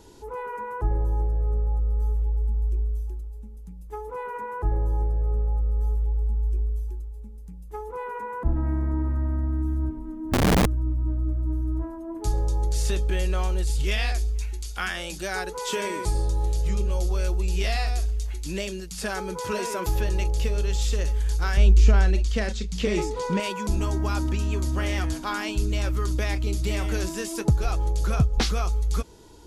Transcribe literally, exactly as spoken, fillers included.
Sipping on this yak, I ain't gotta chase. You know where we at, name the time and place. I'm finna kill this shit, I ain't trying to catch a case. Man, you know I be around, I ain't never backing down. Cause it's a go, go, go, go.